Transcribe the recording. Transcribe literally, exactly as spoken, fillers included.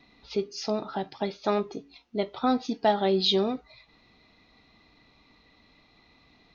Cette zone représente la principale région